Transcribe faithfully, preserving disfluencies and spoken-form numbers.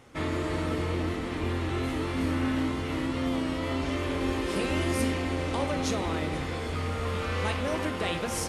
He's overjoyed, like Mildred Davis.